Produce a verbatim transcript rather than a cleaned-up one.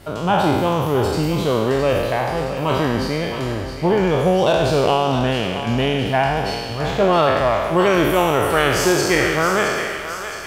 Matthew going for his T V show, Real Life Catholic. I'm not sure you've seen it. We're gonna do a whole episode on Maine, Maine Catholic. Let's come out of the car. We're gonna be filming a Franciscan hermit.